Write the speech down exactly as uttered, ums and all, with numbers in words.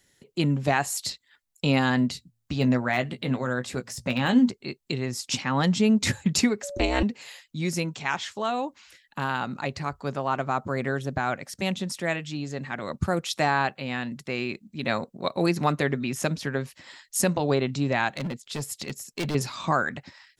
invest and be in the red in order to expand. It, it is challenging to, to expand using cash flow. Um, I talk with a lot of operators about expansion strategies and how to approach that. And they, you know, always want there to be some sort of simple way to do that. And it's just, it's, it is hard.